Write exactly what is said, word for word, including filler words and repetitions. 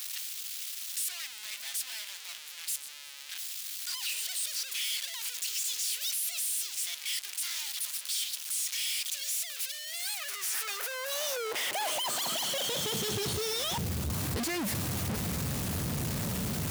So anyway, that's why I don't get horses anymore. Love the tasty treats this season. I'm tired of all the treats. Do something new, flavoring. Dave!